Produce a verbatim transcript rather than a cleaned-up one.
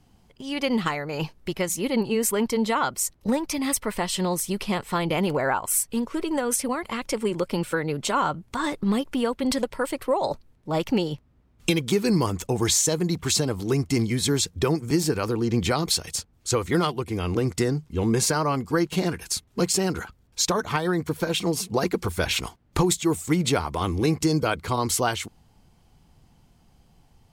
You didn't hire me because you didn't use LinkedIn Jobs. LinkedIn has professionals you can't find anywhere else, including those who aren't actively looking for a new job, but might be open to the perfect role, like me. In a given month, over seventy percent of LinkedIn users don't visit other leading job sites. So if you're not looking on LinkedIn, you'll miss out on great candidates like Sandra. Start hiring professionals like a professional. Post your free job on linkedin dot com slash